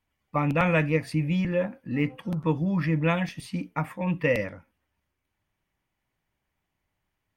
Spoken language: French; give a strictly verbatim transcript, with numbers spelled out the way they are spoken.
Pendant la guerre civile, les troupes rouges et blanches s'y affrontèrent.